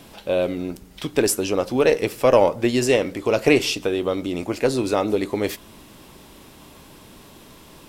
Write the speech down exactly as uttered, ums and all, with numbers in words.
ehm, tutte le stagionature e farò degli esempi con la crescita dei bambini, in quel caso usandoli come